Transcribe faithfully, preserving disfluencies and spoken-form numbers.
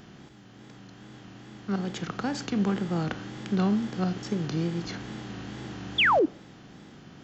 новочеркасский бульвар дом двадцать девять